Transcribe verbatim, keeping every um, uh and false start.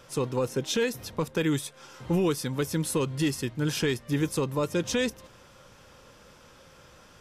девятьсот двадцать шесть, повторюсь, восемь восемьсот десять ноль шесть девятьсот двадцать шесть.